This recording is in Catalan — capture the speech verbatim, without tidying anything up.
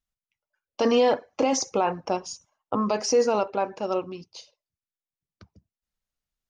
Tenia tres plantes, amb accés a la planta del mig.